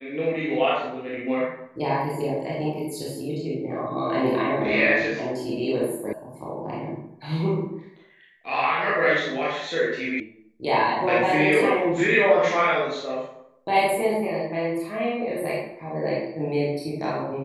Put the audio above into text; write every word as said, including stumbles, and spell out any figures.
And nobody even watches them anymore. Yeah, 'cause you have I think it's just YouTube now, huh? I mean, I remember Yeah, it's just MTV was for a whole item. Uh, I remember I used to watch certain T V. Yeah, well, Like by the video time video on trial and stuff. But I was gonna say, like, by the time it was, like, probably, like, the mid two thousand